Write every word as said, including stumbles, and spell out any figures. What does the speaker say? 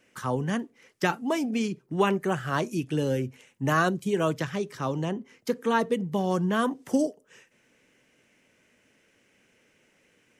เขานั้นจะไม่มีวันกระหายอีกเลยน้ำที่เราจะให้เขานั้นจะกลายเป็นบ่อน้ำพุ